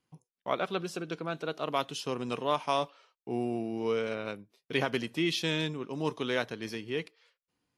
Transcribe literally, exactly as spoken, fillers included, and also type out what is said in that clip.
وعلى الأغلب لسه بده كمان ثلاث أربعة أشهر من الراحة وريهابيليتيشن والأمور كلياتها اللي زي هيك.